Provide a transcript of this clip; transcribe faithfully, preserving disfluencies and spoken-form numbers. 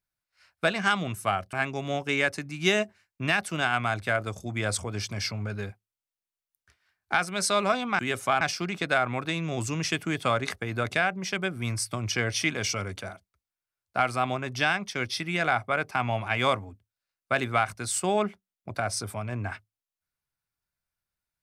ولی همون فرد رنگ و موقعیت دیگه نتونه عملکرد خوبی از خودش نشون بده. از مثال‌های مشهوری که در مورد این موضوع میشه توی تاریخ پیدا کرد میشه به وینستون چرچیل اشاره کرد. در زمان جنگ چرچیل یه رهبر تمام عیار بود، ولی وقت صلح متاسفانه نه.